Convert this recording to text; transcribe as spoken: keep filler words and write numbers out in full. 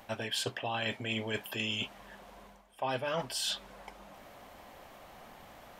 Uh, they've supplied me with the five ounce